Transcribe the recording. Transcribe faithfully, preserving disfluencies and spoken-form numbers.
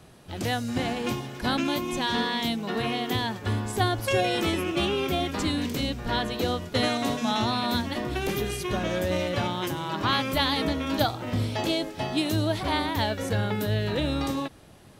And there may come a time when a substrate is needed to deposit your film on. Just sputter it on a hot diamond, or if you have some